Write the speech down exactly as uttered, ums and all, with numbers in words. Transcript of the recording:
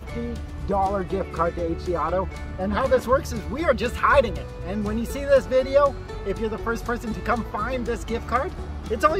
fifty dollar gift card to H C Auto. And how this works is we are just hiding it. And when you see this video, if you're the first person to come find this gift card, it's only